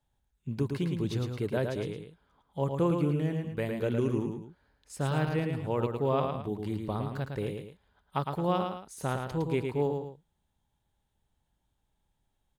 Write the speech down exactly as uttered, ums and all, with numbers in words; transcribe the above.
ᱫᱩᱠᱤᱧ ᱵᱩᱡᱷᱟᱹᱣ ᱠᱮᱫᱟ ᱡᱮ ᱚᱴᱳ ᱤᱭᱩᱱᱤᱭᱚᱱ ᱵᱮᱝᱜᱟᱞᱩᱨᱩ ᱥᱟᱦᱟᱨ ᱨᱮᱱ ᱦᱚᱲ ᱠᱚᱣᱟᱜ ᱵᱩᱜᱤ ᱵᱟᱝ ᱠᱟᱛᱮ ᱟᱠᱚᱣᱟᱜ ᱥᱟᱨᱛᱷᱚ ᱜᱮᱠᱚ